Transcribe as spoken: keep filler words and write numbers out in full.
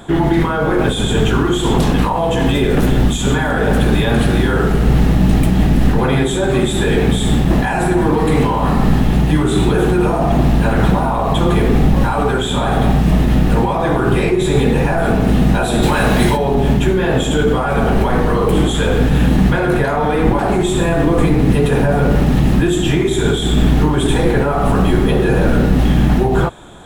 You will be my witnesses in Jerusalem, in all Judea, Samaria, to the ends of the earth. And when he had said these things, as they were looking on, he was lifted up, and a cloud took him out of their sight. And while they were gazing into heaven as he went, behold, two men stood by them in white robes and said, Men of Galilee, why do you stand looking into heaven? This Jesus, who was taken up from you into heaven, will come